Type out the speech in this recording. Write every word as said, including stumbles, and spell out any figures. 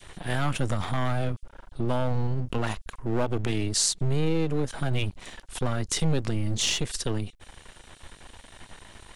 Out of the hive, long black robber bees smeared with honey fly timidly and shiftily.